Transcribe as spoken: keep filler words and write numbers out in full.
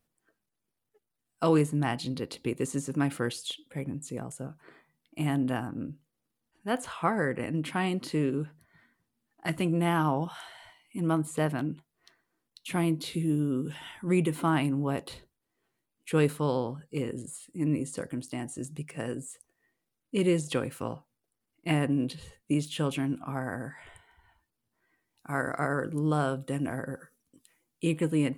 always imagined it to be. This is my first pregnancy also. And um, that's hard. And trying to, I think now in month seven, trying to redefine what joyful is in these circumstances, because it is joyful. And these children are, are, are loved and are eagerly